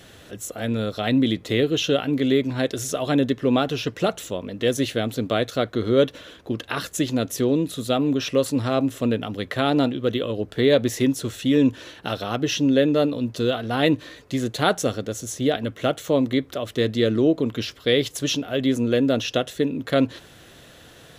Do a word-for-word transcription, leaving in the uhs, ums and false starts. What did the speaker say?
Als eine rein militärische Angelegenheit ist es auch eine diplomatische Plattform, in der sich, wir haben es im Beitrag gehört, gut achtzig Nationen zusammengeschlossen haben, von den Amerikanern über die Europäer bis hin zu vielen arabischen Ländern. Und äh, allein diese Tatsache, dass es hier eine Plattform gibt, auf der Dialog und Gespräch zwischen all diesen Ländern stattfinden kann,